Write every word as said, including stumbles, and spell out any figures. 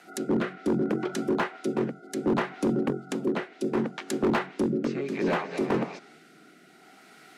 Take it out.